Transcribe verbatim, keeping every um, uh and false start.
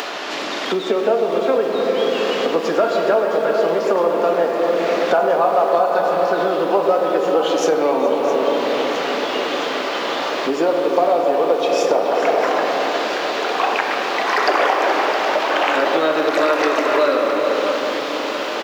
Tu ste odtiaľto došli? Lebo si zašli ďaleko, tak som myslel, lebo tam je, tam je hlavná pás, tak som myslel, že to poznáte, keď ste došli sem rovno. Vyzerá to parádne, voda čistá.